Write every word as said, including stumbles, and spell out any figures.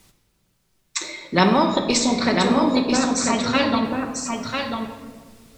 La mort est centrale, la mort n'est pas centrale dans, centrale dans